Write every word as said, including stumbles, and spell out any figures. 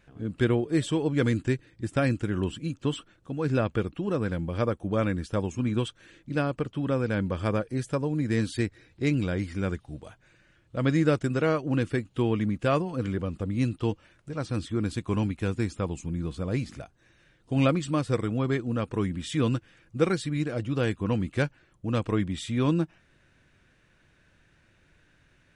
Pero eso obviamente está entre los hitos, como es la apertura de la embajada cubana en Estados Unidos y la apertura de la embajada estadounidense en la isla de Cuba. La medida tendrá un efecto limitado en el levantamiento de las sanciones económicas de Estados Unidos a la isla. Con la misma se remueve una prohibición de recibir ayuda económica, una prohibición